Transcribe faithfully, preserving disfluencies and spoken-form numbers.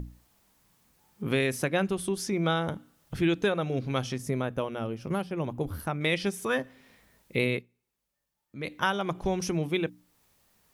וסגן טוסו סיימה אפילו יותר נמוך ממה שסיימה את העונה הראשונה שלו, מקום חמש עשרה, מעל המקום שמוביל